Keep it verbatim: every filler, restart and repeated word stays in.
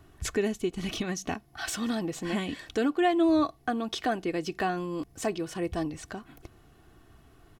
作らせていただきました。あ、そうなんですね、はい、どのくらいの、あの期間というか時間作業されたんですか？